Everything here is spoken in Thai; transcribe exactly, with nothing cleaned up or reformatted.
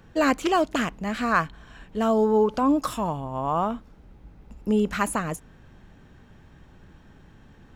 เวลาที่เราตัดนะคะเราต้องขอมีภาษา